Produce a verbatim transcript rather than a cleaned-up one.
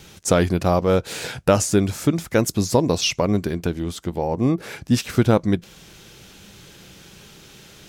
aufgezeichnet habe. Das sind fünf ganz besonders spannende Interviews geworden, die ich geführt habe mit